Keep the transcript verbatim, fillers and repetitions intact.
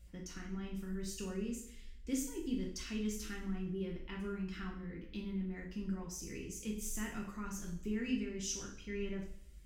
the timeline for her stories, this might be the tightest timeline we have ever encountered in an American Girl series. It's set across a very, very short period of